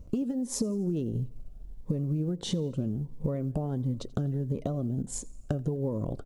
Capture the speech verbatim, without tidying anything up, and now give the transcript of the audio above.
Even so we, when we were children, were in bondage under the elements of the world.